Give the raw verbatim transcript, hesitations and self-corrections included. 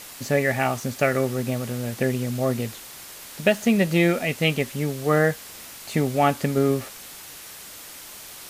sell your house and start over again with another thirty year mortgage. The best thing to do, I think, if you were to want to move